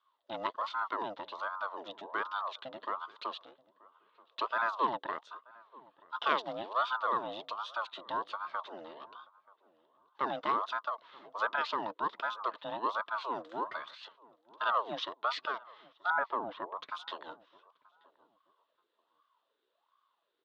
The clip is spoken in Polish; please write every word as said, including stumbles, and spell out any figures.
Nie proszę pamiętać o zawodowym życiu bardziej niż kiedykolwiek wcześniej. Czeka nas wiele pracy. A każdy niech wasze dołoży, czy wystarczy to, co wychodzi mu najlepiej. Pamiętajcie to, zapraszam na podcast, do którego zapraszam dwójkarz. Ramowisza Peszka i Mateusza Boczkowskiego.